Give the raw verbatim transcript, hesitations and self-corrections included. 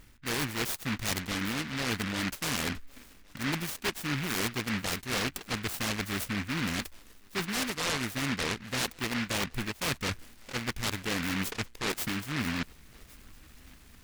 There exists in Patagonia more than one tribe, and the description here given by Drake of the savages who he met does not at all resemble that given by Pigafetta of the Patagonians of Port Saint Jean.